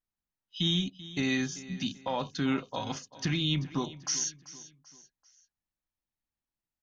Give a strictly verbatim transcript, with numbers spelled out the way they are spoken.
He is the author of three books.